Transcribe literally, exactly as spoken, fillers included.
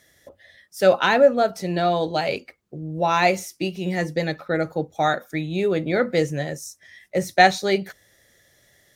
So I would love to know, like, why speaking has been a critical part for you and your business, especially